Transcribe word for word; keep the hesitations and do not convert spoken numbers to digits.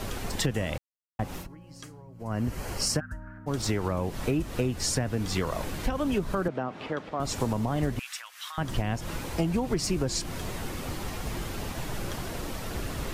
today at three oh one, seven four zero, eight eight seven zero. Tell them you heard about Care Plus from a Minor Detail podcast, and you'll receive a